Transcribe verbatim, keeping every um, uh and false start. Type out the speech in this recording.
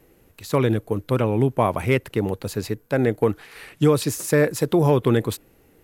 Se oli niin kuin todella lupaava hetki, mutta se sitten niin kuin, joo siis se, se tuhoutui niin kuin